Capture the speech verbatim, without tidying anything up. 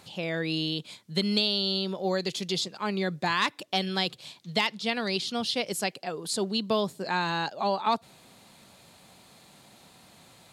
carry the name or the tradition on your back, and like that generational shit. It's like, oh, so we both. Uh, I'll. I'll